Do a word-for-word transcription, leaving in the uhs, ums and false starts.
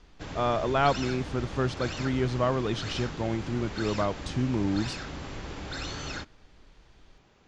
uh, allowed me for the first like three years of our relationship, going through and through about two moves.